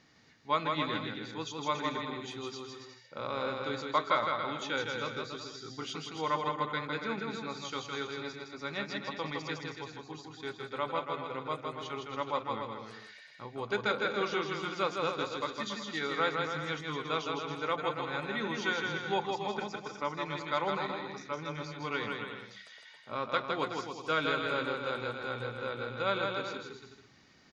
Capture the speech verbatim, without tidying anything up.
в Unreal есть. Вот что в Unreal получилось. А, то есть пока получается, да, то есть большинство работ пока не доделано, то есть у нас еще остается несколько занятий, потом мы, естественно, после курса все это дорабатываем, дорабатываем, еще раз дорабатываем. Вот, это, это уже визуализация, да, то есть фактически разница между даже вот недоработанной Unreal уже неплохо смотрится по сравнению с Короной, по сравнению с V-Ray. А, так вот, далее, далее, далее, далее, далее, далее, то есть